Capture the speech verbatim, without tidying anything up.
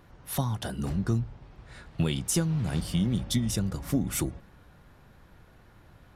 发展农耕，为江南鱼米之乡的富庶